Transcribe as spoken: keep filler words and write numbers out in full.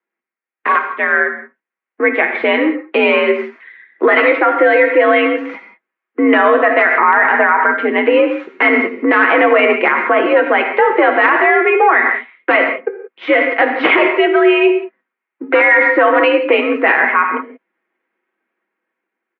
after rejection is letting yourself feel your feelings, know that there are other opportunities, and not in a way to gaslight you of like, don't feel bad, there will be more. But just objectively, there are so many things that are happening